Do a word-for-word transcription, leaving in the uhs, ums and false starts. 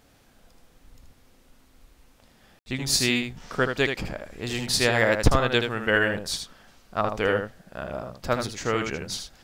As you can see, Cryptic, as you can see, I got a ton of different variants out there, uh, tons of Trojans.